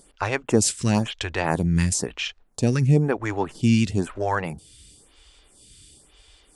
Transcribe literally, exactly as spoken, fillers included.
I have just flashed to Dad a message telling him that we will heed his warning.